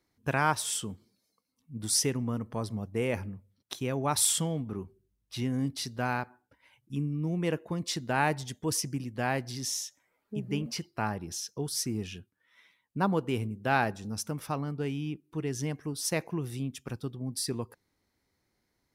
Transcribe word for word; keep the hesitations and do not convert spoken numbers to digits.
traço do ser humano pós-moderno, que é o assombro diante da inúmera quantidade de possibilidades uhum. identitárias. Ou seja, na modernidade, nós estamos falando aí, por exemplo, século vinte, para todo mundo se localizar.